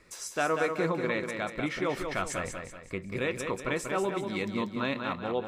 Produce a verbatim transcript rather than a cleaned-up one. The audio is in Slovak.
starovekého Grécka prišiel v čase, keď Grécko prestalo byť jednotné a bolo